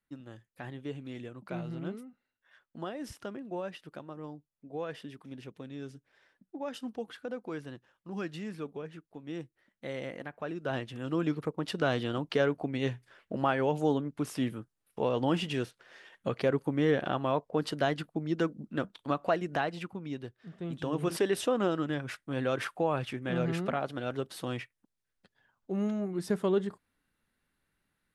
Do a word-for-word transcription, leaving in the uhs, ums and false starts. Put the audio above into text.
Ina, carne vermelha, no caso, né? Uhum. Mas também gosto do camarão, gosto de comida japonesa. Eu gosto um pouco de cada coisa, né? No rodízio, eu gosto de comer é, na qualidade, né? Eu não ligo pra quantidade, eu não quero comer o maior volume possível. Pô, longe disso. Eu quero comer a maior quantidade de comida, não, uma qualidade de comida. Então eu vou Entendi. selecionando, né? Os melhores cortes, os melhores Uhum. pratos, melhores opções. Um, você falou de